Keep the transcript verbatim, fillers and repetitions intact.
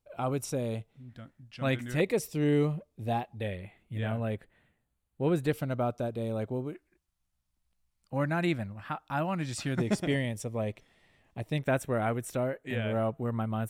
I would say, like, take it. us through that day. You yeah. know, like, what was different about that day? Like, what would, or not even. How, I want to just hear the experience of, like, I think that's where I would start, yeah. and where, I, where my mind